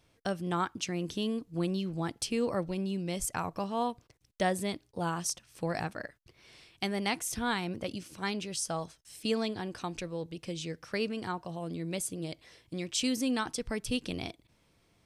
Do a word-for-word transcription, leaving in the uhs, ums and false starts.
of not drinking when you want to or when you miss alcohol doesn't last forever. And the next time that you find yourself feeling uncomfortable because you're craving alcohol and you're missing it and you're choosing not to partake in it,